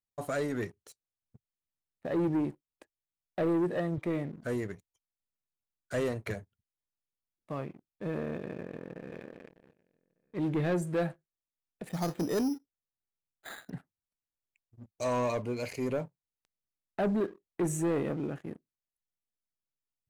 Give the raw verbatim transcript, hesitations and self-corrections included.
في اي بيت. في اي بيت. اي بيت ايا كان. اي بيت ايا كان. طيب آه... الجهاز ده في حرف ال اه قبل الاخيره. قبل ازاي قبل الاخير؟